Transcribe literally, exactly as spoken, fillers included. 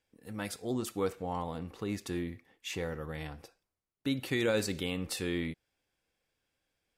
It makes all this worthwhile, and please do share it around. Big kudos again to